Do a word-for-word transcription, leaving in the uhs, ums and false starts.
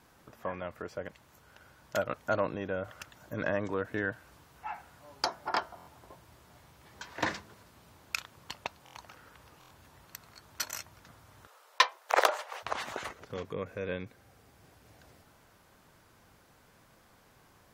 Put the phone down for a second. I don't I don't need a an angler here. So I'll go ahead and